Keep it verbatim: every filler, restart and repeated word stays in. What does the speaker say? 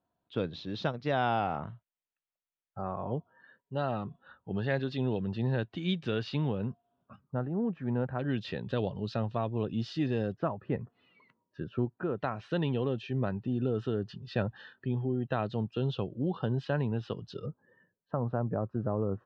准时上架。好，那我们现在就进入我们今天的第一则新闻。那林务局呢，它日前在网络上发布了一系列的照片，指出各大森林游乐区满地垃圾的景象，并呼吁大众遵守无痕山林的守则，上山不要制造垃圾，